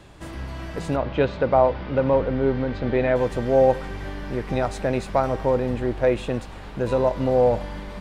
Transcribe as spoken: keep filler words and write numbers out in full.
It's not just about the motor movements and being able to walk. You can ask any spinal cord injury patient, there's a lot more